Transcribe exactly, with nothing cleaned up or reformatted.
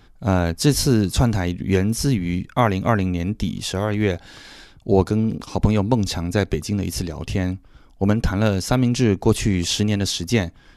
呃，这次串台源自于二零二零年底十二月，我跟好朋友孟强在北京的一次聊天，我们谈了三明治过去十年的实践，